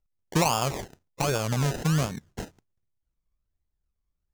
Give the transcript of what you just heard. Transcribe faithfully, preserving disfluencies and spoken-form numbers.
Glass, I am an cement.